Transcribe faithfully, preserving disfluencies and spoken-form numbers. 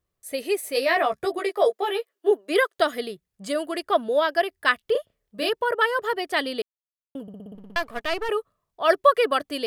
ସେହି ସେୟାର୍ ଅଟୋଗୁଡ଼ିକ ଉପରେ ମୁଁ ବିରକ୍ତ ହେଲି, ଯେଉଁଗୁଡ଼ିକ ମୋ ଆଗରେ କାଟି ବେପର୍ବାୟ ଭାବେ ଚାଲିଲେ ଏବଂ ଘଟାଇବାରୁ ଅଳ୍ପକେ ବର୍ତ୍ତିଲେ।